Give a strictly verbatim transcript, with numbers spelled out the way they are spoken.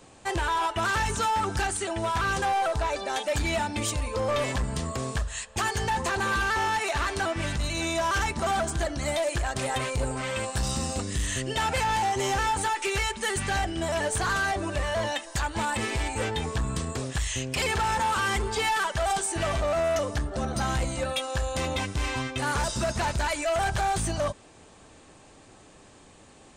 na baizo kasinwano gaida de yamishriyo tanna tanai hanno midi ai kostane yagyariyo nabi Elias akitisten saimule kamariyo kibaro anje adoslo wallayo tabakatayo doslo